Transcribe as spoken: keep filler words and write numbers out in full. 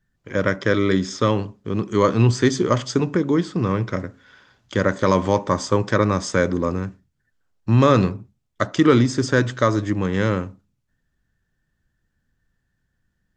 Era aquela eleição. Eu, não- eu, eu não sei se. Eu acho que você não pegou isso, não, hein, cara. Que era aquela votação que era na cédula, né? Mano, aquilo ali, você saía de casa de manhã.